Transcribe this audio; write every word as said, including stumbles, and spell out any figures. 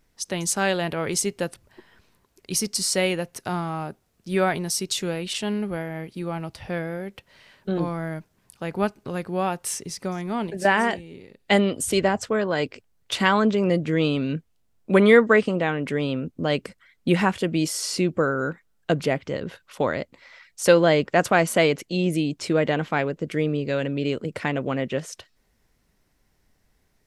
staying silent, or is it that is it to say that uh, you are in a situation where you are not heard, mm. or like what like what is going on? It's that really... and see, that's where like challenging the dream, when you're breaking down a dream, like you have to be super objective for it. So like that's why I say it's easy to identify with the dream ego and immediately kind of want to just